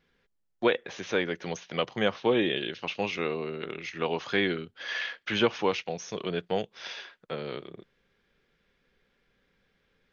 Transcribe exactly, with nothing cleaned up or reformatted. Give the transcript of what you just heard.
Ouais, c'est ça exactement. C'était ma première fois et franchement, je, je le referai euh, plusieurs fois, je pense, honnêtement. Euh,